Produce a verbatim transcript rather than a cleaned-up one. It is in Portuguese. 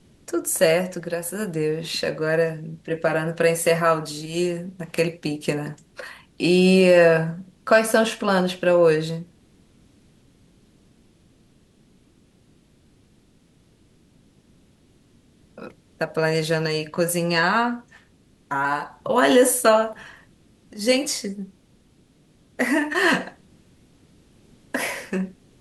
Tudo certo, graças a Deus. Agora me preparando para encerrar o dia naquele pique, né? E eh, quais são os planos para hoje? Tá planejando aí cozinhar? Ah, olha só, gente,